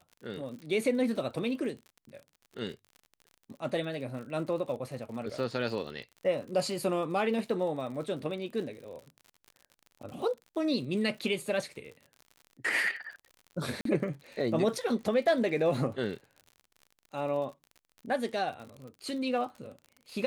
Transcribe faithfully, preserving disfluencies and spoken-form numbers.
うん、もうゲーセンの人とか止めに来るんだよ。うん。当たり前だけど、その乱闘とか起こされちゃ困るから。そ, そりゃそうだね。で、だし、その周りの人も、まあもちろん止めに行くんだけど、あの本当にみんなキレてたらしくて。まあ、もちろん止めたんだけど、うん、あの、なぜか、あの、チュンリー側、被